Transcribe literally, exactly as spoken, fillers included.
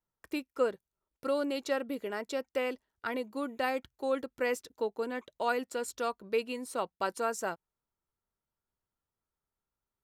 क्तिक कर, pro nature भिकणांचें तेल आनी good diet cold pressed coconut oil चो स्टॉक बेगीन सोंपपाचो आसा.